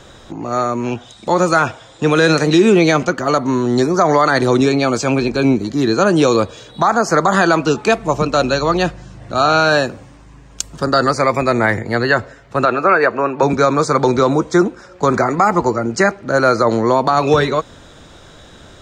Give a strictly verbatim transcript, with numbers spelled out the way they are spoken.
mà bóc thắt ra. Nhưng mà lên là thanh lý cho anh em, tất cả là những dòng loa này thì hầu như anh em là xem cái kênh cái kỳ để rất là nhiều rồi. Bát nó sẽ là bát hai mươi lăm từ kép vào phân tần đây các bác nhé. Đây, phân tần nó sẽ là phân tần này, anh em thấy chưa? Phân tần nó rất là đẹp luôn. Bông tiêu nó sẽ là bông tiêu mút trứng, còn cán bát và cổ cán chét đây là dòng loa ba way có.